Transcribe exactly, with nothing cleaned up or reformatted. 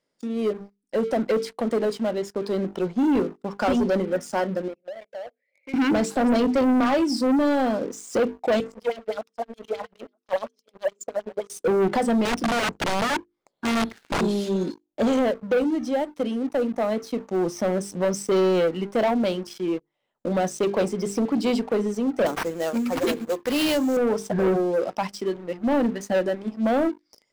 que eu, eu te contei da última vez que eu tô indo pro Rio, por causa Sim. do aniversário da minha mãe, né? Uhum. Mas também tem mais uma sequência de evento familiar bem forte, o casamento da minha prima, uhum. e é bem no dia trinta, então é tipo, são, vão ser literalmente uma sequência de cinco dias de coisas intensas, né? O casamento do meu primo, a partida do meu irmão, o aniversário da minha irmã,